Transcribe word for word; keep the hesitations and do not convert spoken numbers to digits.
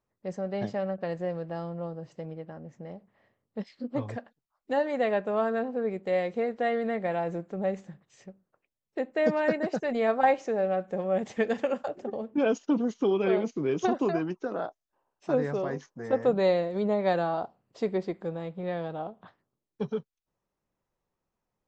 で、その電はい。車の中で全部ダウンロードして見てたんですね。なんあ、か、涙が止まらなさすぎて、携帯見ながらずっと泣いてたんですよ。絶対周りの人にやばい人だなって思われてるだろうなと思って。いや、それそうなりそう。ますね。外で見たら、あそうそう。れやばいっす外ね。で見ながら、シクシク泣きながら。